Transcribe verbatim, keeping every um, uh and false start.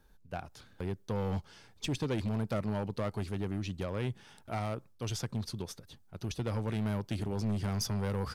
dát. Je to, či už teda ich monetárnu, alebo to, ako ich vedia využiť ďalej a to, že sa k ním chcú dostať. A tu už teda hovoríme o tých rôznych ransomwareoch